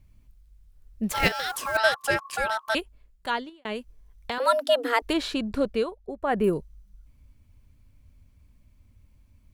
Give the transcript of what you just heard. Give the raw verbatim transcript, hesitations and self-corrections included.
কালিয়ায়, এমনকি ভাতে সিদ্ধতেও উপাদেয়।